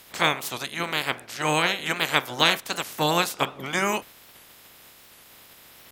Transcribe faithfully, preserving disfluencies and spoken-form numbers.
come so that you may have joy, you may have life to the fullest, a new